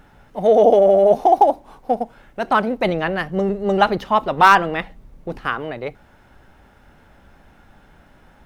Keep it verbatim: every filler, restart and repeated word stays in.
โอ้โหแล้วตอนที่เป็นอย่างนั้นน่ะมึงมึงรับผิดชอบกับบ้านมึงไหมกูถามมึงหน่อยดิ